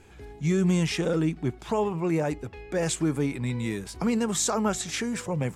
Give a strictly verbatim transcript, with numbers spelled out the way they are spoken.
You, me and Shirley, we probably ate the best we've eaten in years. I mean, there was so much to choose from every